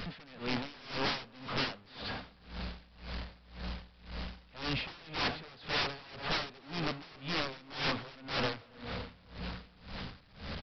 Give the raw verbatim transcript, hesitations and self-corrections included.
infinitely loved in Christ. And in showing that to us, Father, I pray that we would love you and love one another.